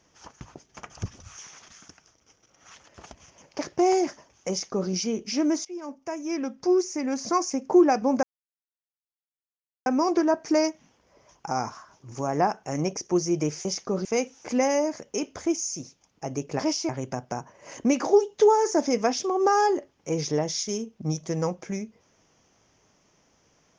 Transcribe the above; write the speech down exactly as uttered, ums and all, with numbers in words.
Père, ai-je corrigé, je me suis entaillé le pouce et le sang s'écoule abondamment de la plaie. Ah, voilà un exposé des faits clair et précis, a déclaré chéri papa. Mais grouille-toi, ça fait vachement mal, ai-je lâché, n'y tenant plus.